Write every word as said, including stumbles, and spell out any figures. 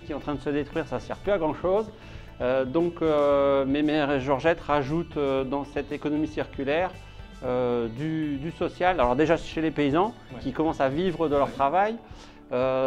qui est en train de se détruire, ça ne sert plus à grand chose. Euh, donc euh, Mémère et Georgette rajoutent euh, dans cette économie circulaire euh, du, du social. Alors déjà chez les paysans, ouais, qui commencent à vivre de leur travail. Euh,